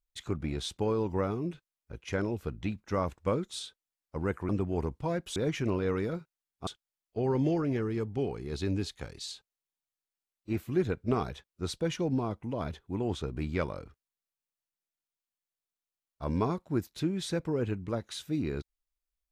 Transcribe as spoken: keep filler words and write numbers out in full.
It could be a spoil ground, a channel for deep draft boats, a recreational underwater pipes recreational area, or a mooring area buoy, as in this case. If lit at night, the special marked light will also be yellow. A mark with two separated black spheres